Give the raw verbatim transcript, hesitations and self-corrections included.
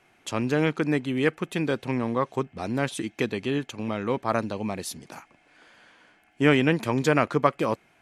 전쟁을 끝내기 위해 푸틴 대통령과 곧 만날 수 있게 되길 정말로 바란다고 말했습니다. 이어 이는 경제나 그 밖에